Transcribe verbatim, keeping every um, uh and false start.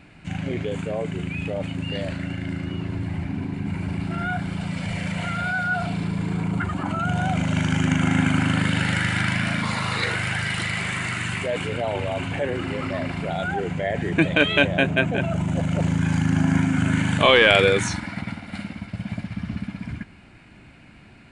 Move that dog across the cat. That's a hell of a lot better than that John Deere battery thing. Yeah. Oh yeah, it is.